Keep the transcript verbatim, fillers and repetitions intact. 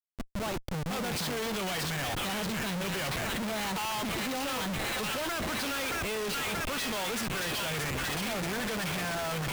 white person. Oh, that's true. He's a white male. Yeah, he'll be fine. He'll be okay. Yeah. Um, so, the format for tonight is, first of all, this is very exciting. You're going to have